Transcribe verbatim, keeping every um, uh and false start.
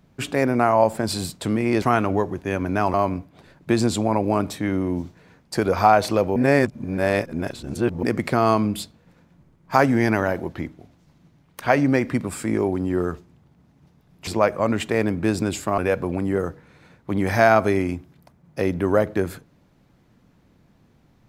Understanding our offenses, to me, is trying to work with them, and now um, business one oh one to to the highest level. And then it becomes how you interact with people, how you make people feel when you're just like understanding business from that. But when you're when you have a a directive